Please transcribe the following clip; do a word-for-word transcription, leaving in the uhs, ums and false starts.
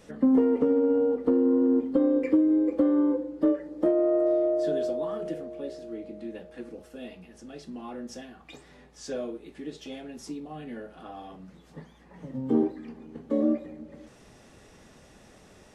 So there's a lot of different places where you can do that pivotal thing. It's a nice modern sound. So if you're just jamming in C minor, um,